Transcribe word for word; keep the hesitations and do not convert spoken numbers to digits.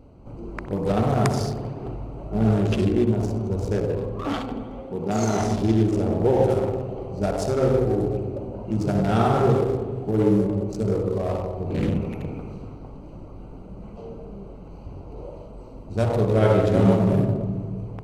Udanas živi nas za sebe. Udanas živi za Boga, za crkvu i za narod koju crkva voli. Zato, dragi članove,